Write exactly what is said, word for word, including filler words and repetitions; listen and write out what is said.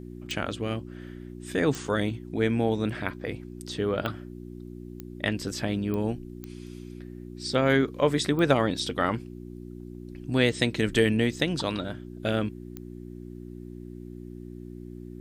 chat as well, feel free. We're more than happy to uh, entertain you all. So, obviously, with our Instagram, we're thinking of doing new things on there. Um,